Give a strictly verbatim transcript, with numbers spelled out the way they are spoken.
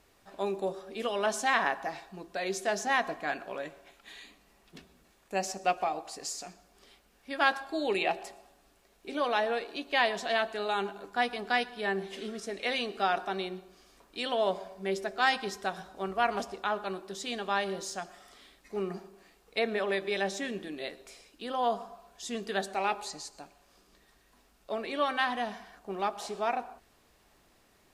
onko ilolla säätä, mutta ei sitä säätäkään ole tässä tapauksessa. Hyvät kuulijat, ilolla ei ole ikää, jos ajatellaan kaiken kaikkiaan ihmisen elinkaarta, niin ilo meistä kaikista on varmasti alkanut jo siinä vaiheessa, kun emme ole vielä syntyneet. Ilo syntyvästä lapsesta. On ilo nähdä, kun lapsi varttaa.